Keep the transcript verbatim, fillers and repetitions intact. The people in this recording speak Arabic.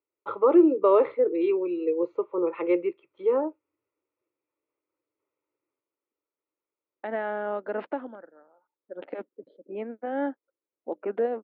أخبار البواخر إيه وال والسفن والحاجات دي ركبتيها؟ أنا جرّبتها مرّة، ركبت السفينة وكده